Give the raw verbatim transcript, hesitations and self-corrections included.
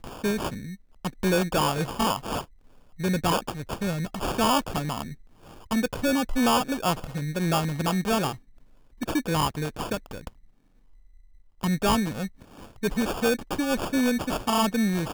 certain of Ergal's heart. Then about to return, a star came on, and the colonel politely offered him the loan of an umbrella, which he gladly accepted. And Daniel, with his head pure through into hard and used